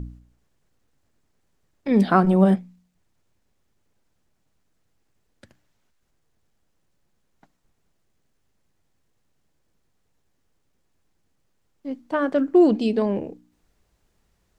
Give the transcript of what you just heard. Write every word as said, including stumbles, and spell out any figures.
嗯，好，你问。最大的陆地动物，